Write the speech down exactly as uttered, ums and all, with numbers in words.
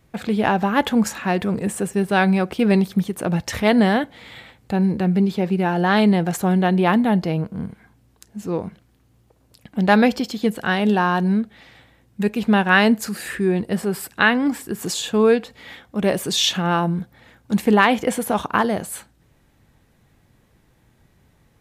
Erwartungshaltung ist, dass wir sagen, ja okay, wenn ich mich jetzt aber trenne, dann, dann bin ich ja wieder alleine. Was sollen dann die anderen denken? So. Und da möchte ich dich jetzt einladen, wirklich mal reinzufühlen. Ist es Angst, ist es Schuld oder ist es Scham? Und vielleicht ist es auch alles.